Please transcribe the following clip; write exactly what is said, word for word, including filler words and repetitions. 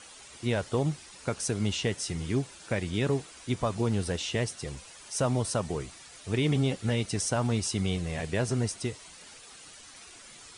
И о том, как совмещать семью, карьеру и погоню за счастьем, само собой, времени на эти самые семейные обязанности